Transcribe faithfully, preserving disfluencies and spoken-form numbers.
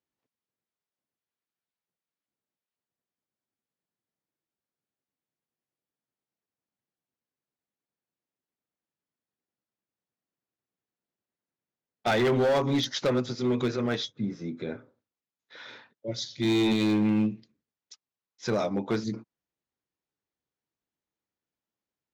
Ah, eu hobbies gostava de fazer uma coisa mais física. Acho que, sei lá, uma coisa.